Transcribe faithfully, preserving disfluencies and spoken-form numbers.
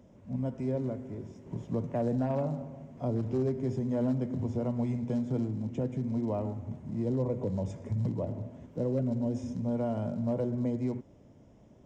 Una tía la que pues, lo encadenaba, a virtud de que señalan de que pues era muy intenso el muchacho y muy vago, y él lo reconoce que es muy vago, pero bueno, no, es, no, era, no era el medio.